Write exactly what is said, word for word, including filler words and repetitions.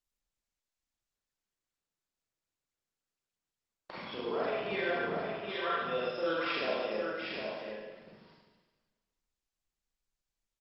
So right here, right here, the third shell hit. Third shell hit.